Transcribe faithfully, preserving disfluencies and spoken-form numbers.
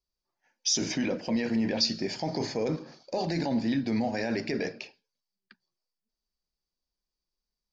Ce fut la première université francophone hors des grandes villes de Montréal et Québec.